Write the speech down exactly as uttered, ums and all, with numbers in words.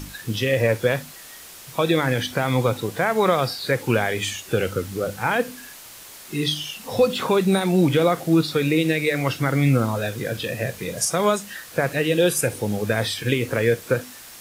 dzsehebe hagyományos támogató tábora az szekuláris törökökből állt, és hogy, hogy nem úgy alakult, hogy lényegében most már minden a levi a dzsehebére szavaz, tehát egy ilyen összefonódás létrejött